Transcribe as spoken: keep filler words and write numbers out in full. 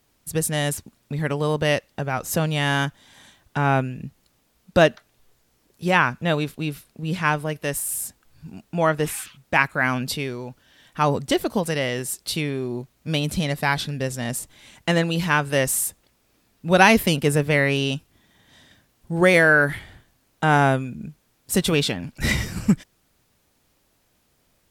business. We heard a little bit about Sonia. Um, but yeah, no, we've, we've, we have like this, more of this background to how difficult it is to maintain a fashion business. And then we have this, what I think is a very rare, um, situation